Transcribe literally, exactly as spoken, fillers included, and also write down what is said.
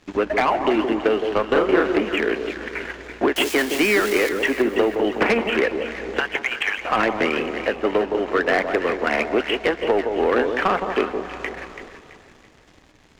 without losing those familiar features which endear it to the local patriot. Such features, I mean, as the local vernacular language and folklore and costumes.